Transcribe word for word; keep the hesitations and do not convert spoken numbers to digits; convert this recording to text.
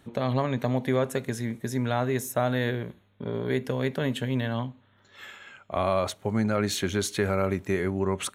Tá, hlavne tá motivácia, keď si, keď si mladý, je stále, je to, je to niečo iné, no. A spomínali ste, že ste hrali tie európske